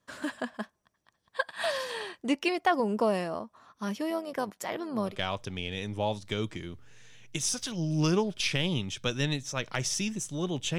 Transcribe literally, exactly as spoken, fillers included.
느낌이 딱 온 거예요. 아, 효영이가 짧은 머리. Out to me, and it involves Goku. It's such a little change, but then it's like I see this little change.